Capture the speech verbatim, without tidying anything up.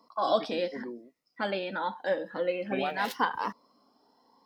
อ๋อโอเคทะเลเนาะเออทะเลทะเลหน้าผา